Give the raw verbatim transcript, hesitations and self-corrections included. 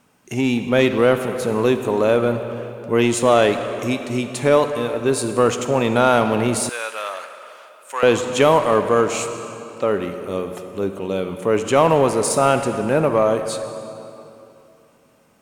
he made reference in Luke eleven where he's like, he, he tell, uh, this is verse twenty-nine when he said, uh, for as Jonah, or verse thirty of Luke eleven, for as Jonah was assigned to the Ninevites,